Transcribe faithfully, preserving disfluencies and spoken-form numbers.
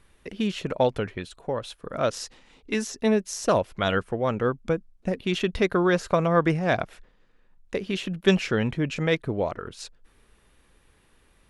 That he should alter his course for us is in itself matter for wonder, but that he should take a risk on our behalf, that he should venture into Jamaica waters,